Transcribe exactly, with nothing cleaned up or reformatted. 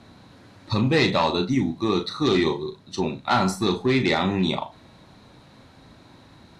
彭贝岛的第五个特有种暗色灰椋鸟。